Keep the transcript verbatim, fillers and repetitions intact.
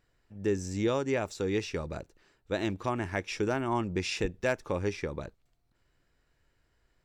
زیادی افزایش یابد و امکان هک شدن آن به شدت کاهش یابد.